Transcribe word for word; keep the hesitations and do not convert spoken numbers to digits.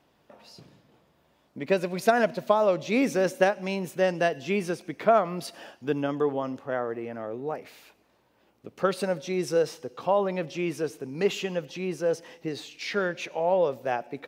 Because if we sign up to follow Jesus, that means then that Jesus becomes the number one priority in our life. The person of Jesus, the calling of Jesus, the mission of Jesus, his church, all of that becomes